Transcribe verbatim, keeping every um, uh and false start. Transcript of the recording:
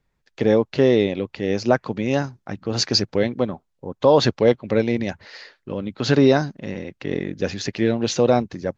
Creo que lo que es la comida, hay cosas que se pueden, bueno, o todo se puede comprar en línea. Lo único sería eh, que ya si usted quiere ir a un restaurante, ya